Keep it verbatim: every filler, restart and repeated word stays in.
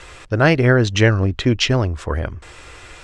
The night air is generally too chilling for him.